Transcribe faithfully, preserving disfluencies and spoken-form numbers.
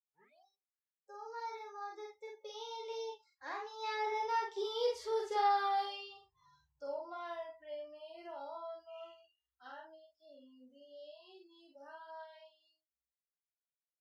তোমার মদত পেলে আমি আর না কিছু চাই, তোমার প্রেমের অনেক আমি কি দিয়ে নিভাই।